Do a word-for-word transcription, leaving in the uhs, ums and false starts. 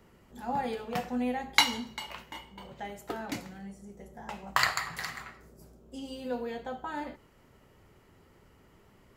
Ahora yo lo voy a poner aquí. Voy a botar esta agua, no necesita esta agua. Y lo voy a tapar.